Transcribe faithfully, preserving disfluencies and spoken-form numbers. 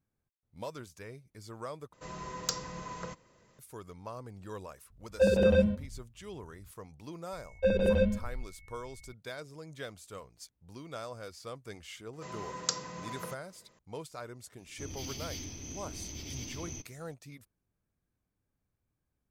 Mother's Day is around the corner for the mom in your life with a stunning piece of jewelry from Blue Nile. From timeless pearls to dazzling gemstones, Blue Nile has something she'll adore. Need it fast? Most items can ship overnight. Plus, enjoy guaranteed